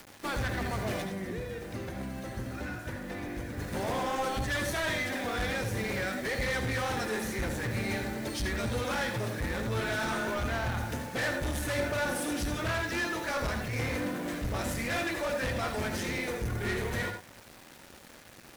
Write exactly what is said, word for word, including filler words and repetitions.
Chegando lá e podendo olhar, vento sem braços, Jurandir do cavaquinho, passeando encontrei pagodinho, veio meu